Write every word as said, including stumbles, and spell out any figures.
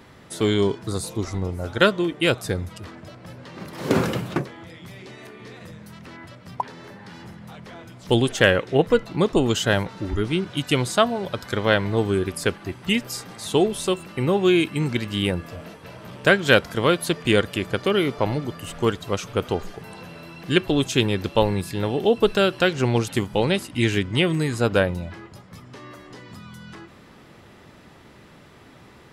свою заслуженную награду и оценки. Получая опыт, мы повышаем уровень и тем самым открываем новые рецепты пиц, соусов и новые ингредиенты. Также открываются перки, которые помогут ускорить вашу готовку. Для получения дополнительного опыта также можете выполнять ежедневные задания.